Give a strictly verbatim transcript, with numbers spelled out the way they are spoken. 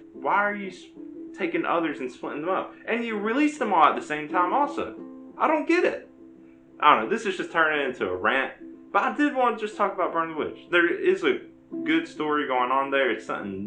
Why are you taking others and splitting them up? And you release them all at the same time also. I don't get it. I don't know, this is just turning into a rant. But I did want to just talk about Burn the Witch. There is a good story going on there. It's something